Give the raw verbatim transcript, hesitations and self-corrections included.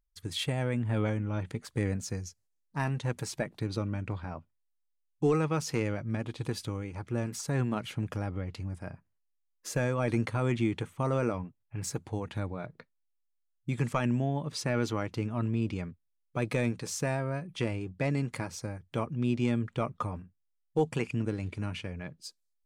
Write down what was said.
with sharing her own life experiences and her perspectives on mental health. All of us here at Meditative Story have learned so much from collaborating with her, so I'd encourage you to follow along and support her work. You can find more of Sarah's writing on Medium by going to sarah j benincasa dot medium dot com or clicking the link in our show notes.